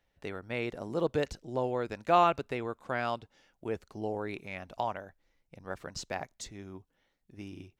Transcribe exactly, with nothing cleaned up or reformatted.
They were made a little bit lower than God, but they were crowned with glory and honor, in reference back to the